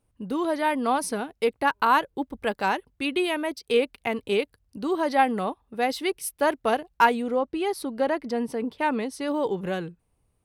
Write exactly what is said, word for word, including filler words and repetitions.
दू हजार नओ सँ एकटा आर उपप्रकार पीडीएमएच एक एन एक दू हजार नओ वैश्विक स्तर पर आ यूरोपीय सुग्गरक जनसंख्यामे सेहो उभरल।